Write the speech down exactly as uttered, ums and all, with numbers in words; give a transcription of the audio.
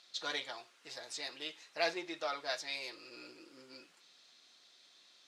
गरेका हौँ। यसमा चाहिँ हामीले राजनीतिक दलका चाहिँ